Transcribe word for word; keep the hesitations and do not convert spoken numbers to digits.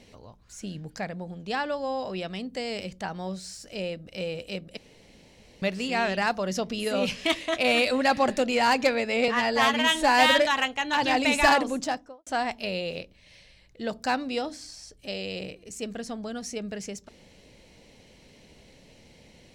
Sí, buscaremos un diálogo. Obviamente estamos... Eh, eh, eh, primer día, sí. ¿verdad? Por eso pido sí. eh, una oportunidad que me dejen analizar, arrancando, arrancando analizar muchas cosas. Eh, los cambios eh, siempre son buenos, siempre si es